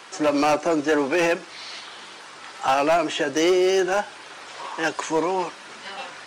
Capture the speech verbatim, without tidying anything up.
لما تنزل بهم آلام شديدة يكفرون